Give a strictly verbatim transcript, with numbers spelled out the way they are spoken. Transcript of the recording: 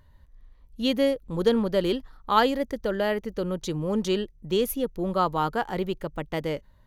இது முதன்முதலில் ஆயிரத்து தொள்ளாயிரத்து தொண்ணூற்றி மூன்றில் தேசிய பூங்காவாக அறிவிக்கப்பட்டது.